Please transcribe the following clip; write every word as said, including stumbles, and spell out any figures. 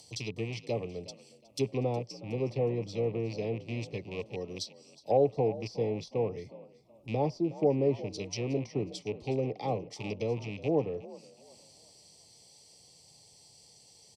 to the British government, diplomats, military observers, and newspaper reporters all told the same story. Massive formations of German troops were pulling out from the Belgian border,